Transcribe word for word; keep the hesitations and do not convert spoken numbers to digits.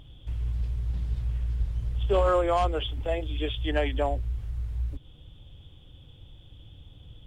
Still early on, there's some things you just, you know, you don't